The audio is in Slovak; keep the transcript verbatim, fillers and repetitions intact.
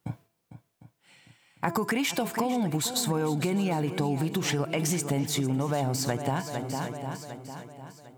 Ako Krištof Kolumbus svojou genialitou vytušil existenciu nového sveta,